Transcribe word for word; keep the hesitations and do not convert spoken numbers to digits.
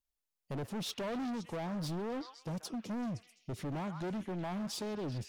And if we're starting at ground zero, that's okay. If you're not good at your mindset, or